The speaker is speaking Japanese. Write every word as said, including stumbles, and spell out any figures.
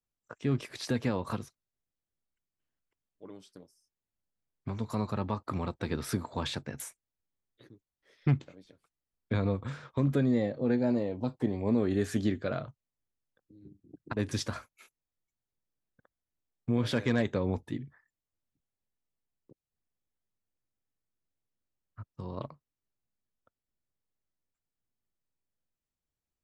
酒を聞く口だけはわかるぞ。俺も知ってます。元カノからバッグもらったけどすぐ壊しちゃったやつ。ダメじゃん。あの、本当にね、俺がね、バッグに物を入れすぎるから、うん、破裂した。申し訳ないとは思っている。あとは、